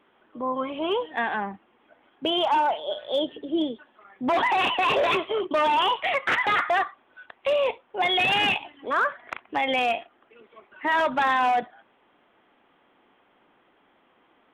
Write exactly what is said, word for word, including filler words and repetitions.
Bohe? Oo. B O H E. Bohe. Bohe? Mali. No? Mali. How about